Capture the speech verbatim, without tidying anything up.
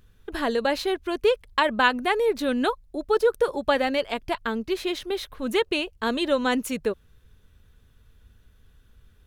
ভালোবাসার প্রতীক আর বাগদানের জন্য উপযুক্ত উপাদানের একটা আংটি শেষমেশ খুঁজে পেয়ে আমি রোমাঞ্চিত।